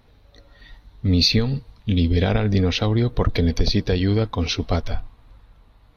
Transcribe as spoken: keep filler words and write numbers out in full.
Misión: liberar al dinosaurio porque necesita ayuda con su pata.